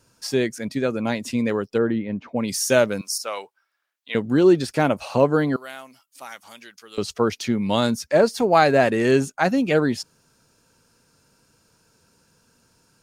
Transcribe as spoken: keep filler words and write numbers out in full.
six. In two thousand nineteen, they were thirty and twenty-seven. So, you know, really just kind of hovering around five hundred for those first two months. As to why that is, I think every